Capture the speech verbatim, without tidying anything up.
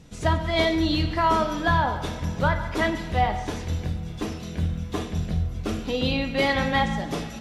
Something you call love, but confess you've been a messin'